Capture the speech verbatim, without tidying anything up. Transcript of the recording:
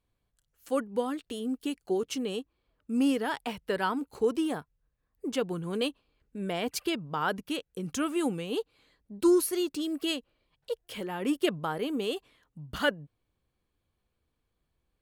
fit بال team کے coach نے میرا احترام کھو دیا جب انہوں نے میچ کے بعد کے انٹرویو میں دوسری ٹیم کے ایک کھلاڑی کے بارے میں بھد